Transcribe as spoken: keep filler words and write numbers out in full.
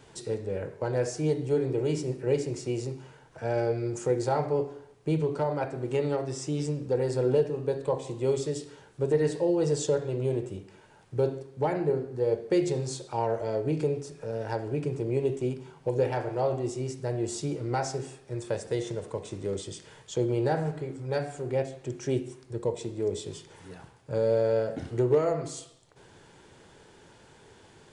there. When I see it during the racing, racing season, um, for example, people come at the beginning of the season, there is a little bit coccidiosis, but there is always a certain immunity. But when the, the pigeons are uh, weakened, uh, have a weakened immunity, or they have another disease, then you see a massive infestation of coccidiosis. So we never, never forget to treat the coccidiosis. Yeah. Uh, the worms.